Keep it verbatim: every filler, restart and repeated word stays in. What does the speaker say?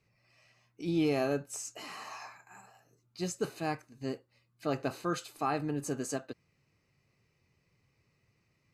Yeah, that's just the fact that for like the first five minutes of this episode